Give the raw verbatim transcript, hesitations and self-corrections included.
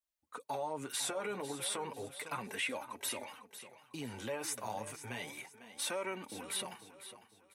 Av Sören Olsson och Anders Jakobsson. Inläst av mig, Sören Olsson.